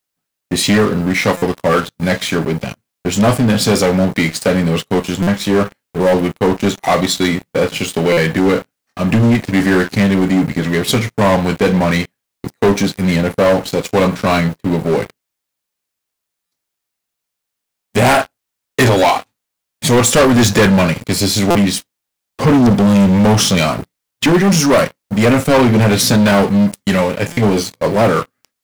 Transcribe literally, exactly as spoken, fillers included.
this year and reshuffle the cards next year with them. There's nothing that says I won't be extending those coaches next year. They're all good coaches. Obviously, that's just the way I do it. I'm doing it to be very candid with you because we have such a problem with dead money with coaches in the N F L, so that's what I'm trying to avoid. That is a lot. So let's start with this dead money, because this is what he's putting the blame mostly on. Jerry Jones is right. The N F L even had to send out, you know, I think it was a letter